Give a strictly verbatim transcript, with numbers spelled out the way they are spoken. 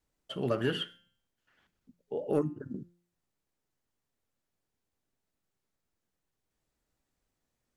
olabilir. O, o-